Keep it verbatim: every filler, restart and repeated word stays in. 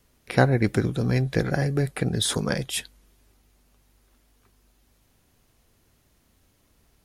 Cade ripetutamente Ryback nel suo match.